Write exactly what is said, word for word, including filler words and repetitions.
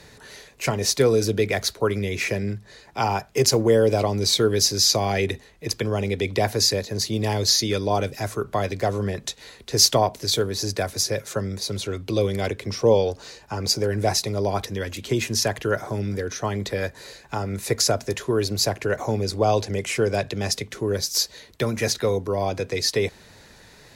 China still is a big exporting nation. Uh, it's aware that on the services side, it's been running a big deficit. And so you now see a lot of effort by the government to stop the services deficit from some sort of blowing out of control. Um, so they're investing a lot in their education sector at home. They're trying to um, fix up the tourism sector at home as well to make sure that domestic tourists don't just go abroad, that they stay